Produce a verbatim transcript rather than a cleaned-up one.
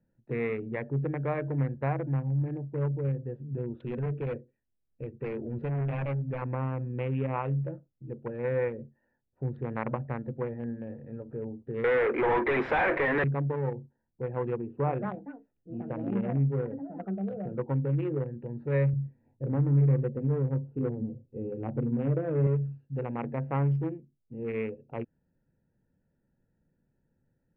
Este, ya que usted me acaba de comentar, más o menos puedo pues, de- deducir de que este, un celular gama media alta le puede funcionar bastante pues en, en lo que usted lo va a utilizar, que es en el campo pues audiovisual y también pues haciendo contenido. Entonces, hermano, mire, le tengo dos opciones. Eh, la primera es de la marca Samsung. Eh, hay